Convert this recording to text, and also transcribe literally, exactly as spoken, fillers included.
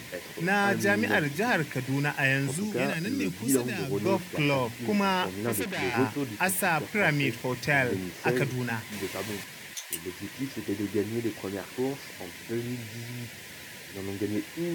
na jami'ar jihar Kaduna a yanzu yana nan ne kusa da Golf Club kuma kusa da Asa Pyramid Hotel a Kaduna. L'objectif c'était de gagner les premières courses en deux mille dix-huit. Ils en ont gagné une.